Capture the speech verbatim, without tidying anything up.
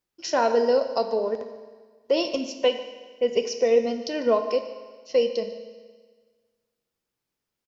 Traveler aboard, they inspect his experimental rocket, Phaeton.